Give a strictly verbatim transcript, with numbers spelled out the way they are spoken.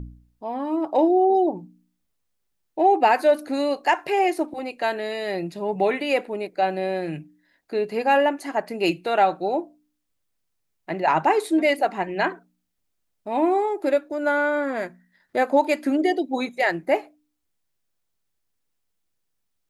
아, 오, 오, 맞아. 그 카페에서 보니까는, 저 멀리에 보니까는 그 대관람차 같은 게 있더라고. 아니, 아바이 순대에서 봤나? 어, 그랬구나. 야, 거기에 등대도 보이지 않대?